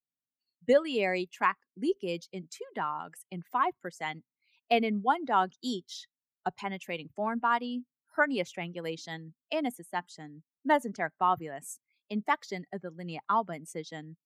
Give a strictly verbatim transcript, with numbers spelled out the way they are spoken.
Biliary tract leakage in two dogs in five percent, and in one dog each, a penetrating foreign body, hernia strangulation, intussusception, mesenteric volvulus, infection of the linea alba incision,